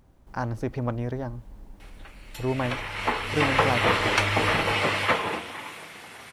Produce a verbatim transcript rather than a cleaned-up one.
อ่านหนังสือพิมพ์วันนี้หรือยังรู้ไหมเรื่องนี้กลายเป็น